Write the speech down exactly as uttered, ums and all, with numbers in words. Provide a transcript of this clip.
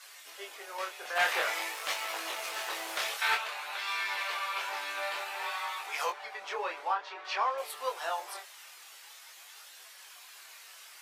Teaching orders to back up. We hope you've enjoyed watching Charles Wilhelm's